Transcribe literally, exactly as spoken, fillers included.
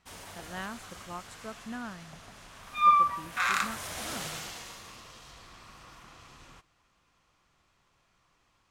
At last the clock struck nine, but the beast did not come.